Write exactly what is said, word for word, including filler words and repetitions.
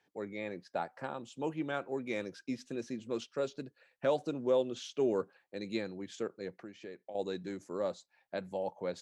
organics dot com. Smoky Mountain Organics, East Tennessee's most trusted health and wellness store. And again, we certainly appreciate all they do for us at VolQuest